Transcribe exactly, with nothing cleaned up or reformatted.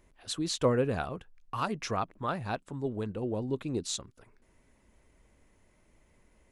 As we started out, I dropped my hat from the window while looking at something.